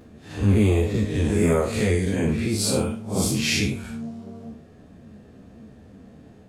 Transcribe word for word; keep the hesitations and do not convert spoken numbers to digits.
Being in the arcade and pizza wasn't cheap.